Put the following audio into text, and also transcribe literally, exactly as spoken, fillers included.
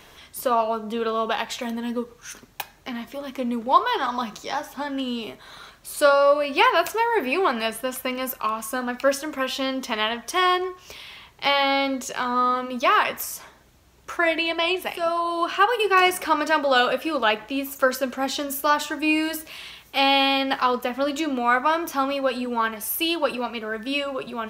So I'll do it a little bit extra and then I go and I feel like a new woman. I'm like, yes, honey. So yeah, that's my review on this. This thing is awesome. My first impression, ten out of ten. And um, yeah, it's pretty amazing. So how about you guys comment down below if you like these first impressions slash reviews, and I'll definitely do more of them. Tell me what you want to see, what you want me to review, what you want